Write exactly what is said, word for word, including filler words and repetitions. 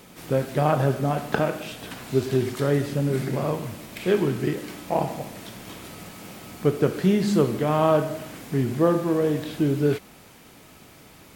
that God has not touched with his grace and his love. It would be awful. But the peace of God reverberates through this